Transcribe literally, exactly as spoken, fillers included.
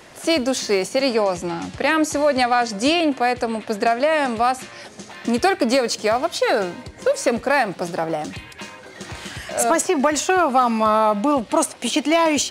Всей души, серьезно. Прям сегодня ваш день, поэтому поздравляем вас. Не только девочки, а вообще ну, всем краем поздравляем. Спасибо большое вам. Был просто впечатляющий.